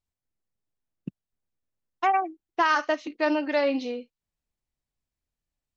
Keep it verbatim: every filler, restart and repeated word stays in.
É, tá, tá ficando grande.